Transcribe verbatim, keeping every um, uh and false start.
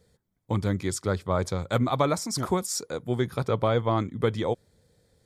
Und dann geht's gleich weiter. Ähm, aber lass uns ja. kurz, äh, wo wir gerade dabei waren, über die